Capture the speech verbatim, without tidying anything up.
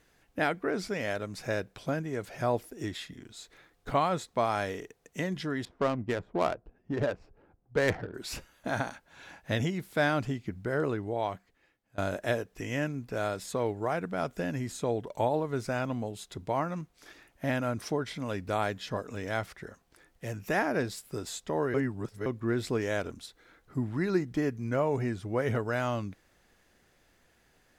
Now, Grizzly Adams had plenty of health issues caused by injuries from, guess what? Yes, bears. And he found he could barely walk uh, at the end. Uh, so right about then, he sold all of his animals to Barnum and unfortunately died shortly after. And that is the story of Grizzly Adams, who really did know his way around